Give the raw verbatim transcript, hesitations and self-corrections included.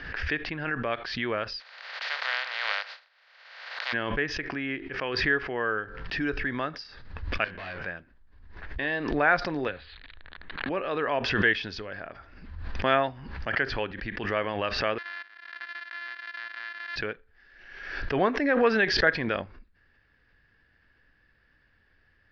fifteen hundred bucks U S. You know, basically, if I was here for two to three months, I'd buy a van. And last on the list, what other observations do I have? Well, like I told you, people drive on the left side of the to it. The one thing I wasn't expecting, though,